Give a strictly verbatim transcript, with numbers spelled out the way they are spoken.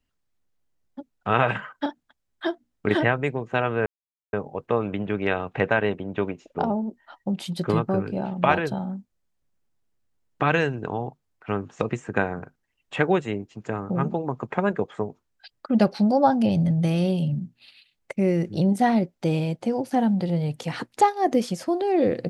아, 우리 대한민국 사람은 어떤 민족이야? 배달의 민족이지 아, 또. 어, 진짜 그만큼 대박이야. 빠른, 맞아. 빠른, 어, 그런 서비스가 최고지. 진짜 어. 한국만큼 편한 게 없어. 그리고 나 궁금한 게 있는데, 그, 음. 인사할 때 태국 사람들은 이렇게 합장하듯이 손을